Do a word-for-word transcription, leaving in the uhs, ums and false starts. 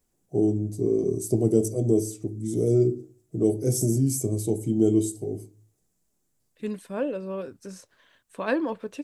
Und äh, ist nochmal ganz anders. Ich glaube, visuell, wenn du auch Essen siehst, dann hast du auch viel mehr Lust drauf. Auf jeden Fall. Also das vor allem auch bei